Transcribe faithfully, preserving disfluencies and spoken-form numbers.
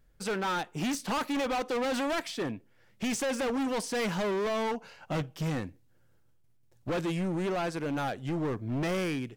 Or not, he's talking about the resurrection. He says that we will say hello again. Whether you realize it or not, you were made